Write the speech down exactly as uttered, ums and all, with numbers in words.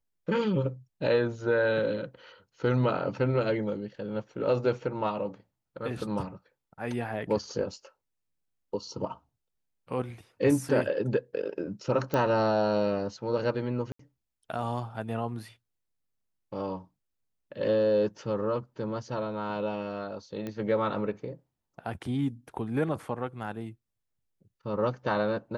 عايز آه، فيلم فيلم أجنبي، خلينا في قصدي فيلم عربي. خلينا في فيلم قشطة. عربي. اي حاجة. بص يا اسطى، بص بقى. قولي انت بصيت. د- اتفرجت على اسمه ده غبي منه فيه؟ اه، هاني رمزي. اه. اه، اتفرجت مثلا على صعيدي في الجامعة الأمريكية؟ اكيد كلنا اتفرجنا عليه. اتفرجت على